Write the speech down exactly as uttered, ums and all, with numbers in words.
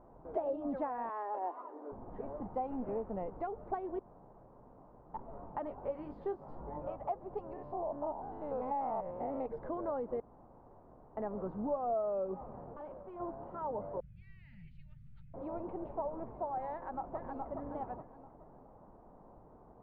Danger! It's the danger, isn't it? Don't play with... And it, it, it's just... It's everything you thought of. Yeah, it makes cool noises. And everyone goes, whoa! And it feels powerful. You're in control of fire, and that's something you can never...